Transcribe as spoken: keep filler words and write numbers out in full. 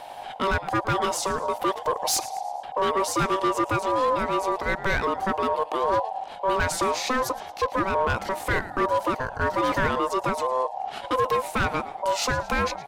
Elle a une propagation défaite aussi. Négocier avec les États-Unis ne résoudrait pas les problèmes du pays, mais la seule chose qui pourrait mettre fin aux différends entre l'Iran et les États-Unis était de faire du chantage